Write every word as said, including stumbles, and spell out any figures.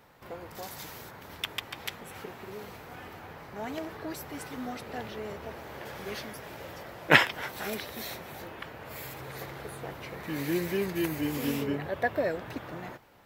Какой классный. Закрепили. Но они укусят, если может также это бешенство дать. Они же хищники. Бим-бим-бим-бим-бим. А такая упитанная.